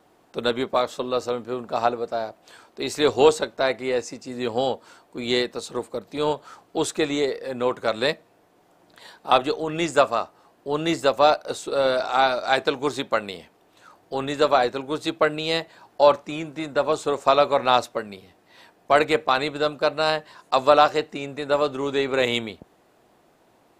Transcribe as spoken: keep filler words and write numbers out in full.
तो नबी पाक सल्लल्लाहु अलैहि वसल्लम फिर उनका हाल बताया। तो इसलिए हो सकता है कि ऐसी चीज़ें हों, कोई ये तसर्रुफ़ करती हों, उसके लिए नोट कर लें आप जो उन्नीस दफ़ा उन्नीस दफ़ा आयतुल कुर्सी पढ़नी है, उन्नीस दफ़ा आयतुल कुर्सी पढ़नी है और तीन तीन दफ़ा सूरह फलक और नास पढ़नी है। पढ़ के पानी भी दम करना है। अव्वल आखिर तीन तीन दफ़ा दुरूद इब्राहीमी,